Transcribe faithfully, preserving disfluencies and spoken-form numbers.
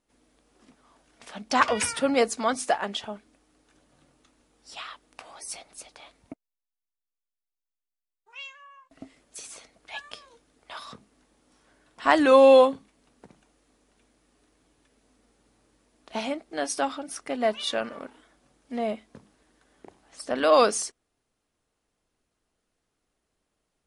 Von da aus tun wir jetzt Monster anschauen. Ja, wo sind sie denn? Sie sind weg. Noch. Hallo? Da hinten ist doch ein Skelett schon, oder? Nee. Was ist da los?